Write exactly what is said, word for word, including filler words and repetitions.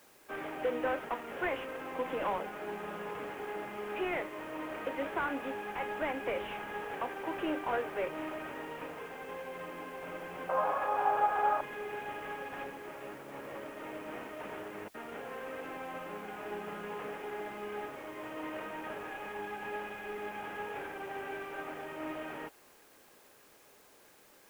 Windows of fresh cooking oil. Here is some disadvantage of cooking oil bed.